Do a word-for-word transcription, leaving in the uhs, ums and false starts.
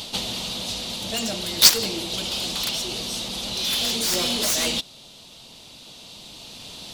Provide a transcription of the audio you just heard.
Depends on where you're sitting and what the P C is.